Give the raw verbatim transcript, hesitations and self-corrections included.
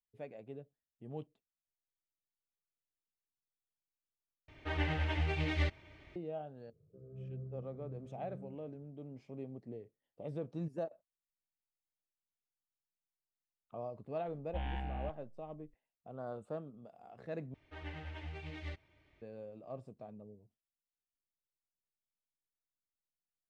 فجأة كده يموت. يعني مش الدرجات دي، مش عارف والله اليومين دول مش راضي يموت ليه، تحس بتلزق. اه كنت بلعب امبارح بيس مع واحد صاحبي، انا فاهم خارج من القرص بتاع الناموس.